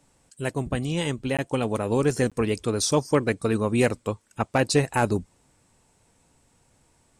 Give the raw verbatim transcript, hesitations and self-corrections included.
La compañía emplea colaboradores del proyecto de software de código abierto Apache Hadoop.